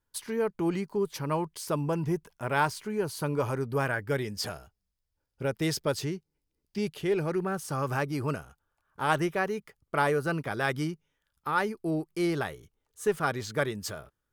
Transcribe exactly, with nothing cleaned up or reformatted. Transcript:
राष्ट्रिय टोलीको छनौट सम्बन्धित राष्ट्रिय सङ्घहरूद्वारा गरिन्छ र त्यसपछि ती खेलहरूमा सहभागी हुन आधिकारिक प्रायोजनका लागि आइओएलाई सिफारिस गरिन्छ।